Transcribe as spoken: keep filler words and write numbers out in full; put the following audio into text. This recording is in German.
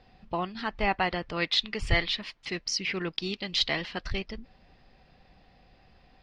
Bonn hatte er bei der Deutschen Gesellschaft für Psychologie den stellv.